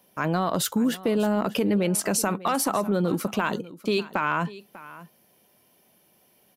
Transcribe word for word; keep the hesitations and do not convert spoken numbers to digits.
sangere og skuespillere og kendte mennesker, som også har opnået noget uforklarligt. Det er ikke bare